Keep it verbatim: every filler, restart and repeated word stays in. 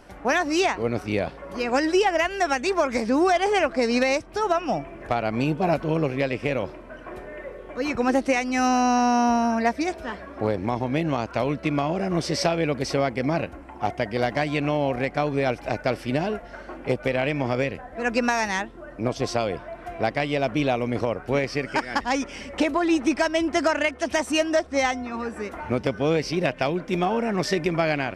Buenos días. Buenos días. Llegó el día grande para ti, porque tú eres de los que vive esto, vamos. Para mí, para todos los rialejeros. Oye, ¿cómo está este año la fiesta? Pues más o menos, hasta última hora no se sabe lo que se va a quemar. Hasta que la calle no recaude hasta el final, esperaremos a ver. ¿Pero quién va a ganar? No se sabe. La calle La Pila a lo mejor, puede ser que gane. Ay, qué políticamente correcto está siendo este año, José. No te puedo decir, hasta última hora no sé quién va a ganar.